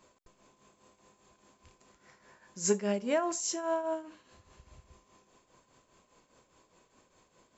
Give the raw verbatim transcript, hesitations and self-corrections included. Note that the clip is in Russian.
загорелся